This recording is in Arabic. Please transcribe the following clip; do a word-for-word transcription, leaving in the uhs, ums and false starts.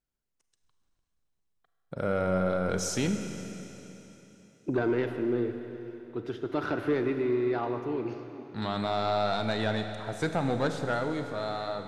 آه الصين. ده مية في المية. كنتش تتأخر فيها، دي دي على طول. ما انا انا يعني حسيتها مباشرة قوي ف